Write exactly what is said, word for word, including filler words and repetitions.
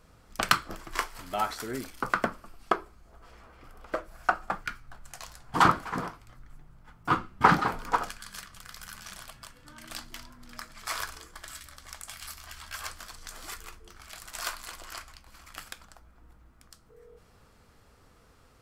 Box three.